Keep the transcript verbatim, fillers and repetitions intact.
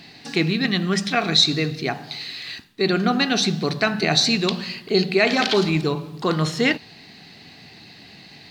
que viven en nuestra residencia. Pero no menos importante ha sido el que haya podido conocer